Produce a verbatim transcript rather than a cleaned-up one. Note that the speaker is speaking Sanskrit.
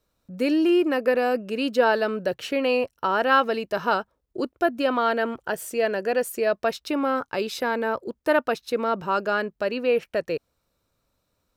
दिल्ली नगर गिरिजालं दक्षिणे आरावलितः उत्पद्यमानम् अस्य नगरस्य पश्चिम ऐशान उत्तरपश्चिम भागान् परिवेष्टते।